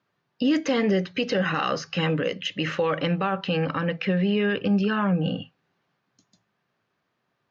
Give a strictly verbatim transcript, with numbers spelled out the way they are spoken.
He attended Peterhouse, Cambridge before embarking on a career in the army.